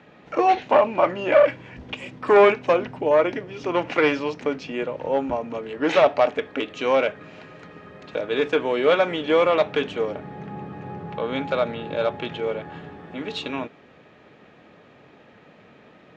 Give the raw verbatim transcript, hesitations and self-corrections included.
Oh mamma mia, che colpa al cuore che mi sono preso sto giro. Oh mamma mia, questa è la parte peggiore. Cioè, vedete voi, o è la migliore o la peggiore. Probabilmente è la, è la peggiore. Invece non...